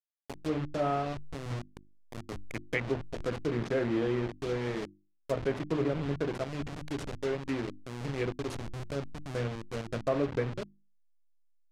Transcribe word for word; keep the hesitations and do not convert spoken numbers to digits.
cuenta que tengo poca experiencia de vida y esto de parte de psicología me interesa mucho porque siempre he vendido. Ingeniero, pero siempre me, me, me han encantado las ventas.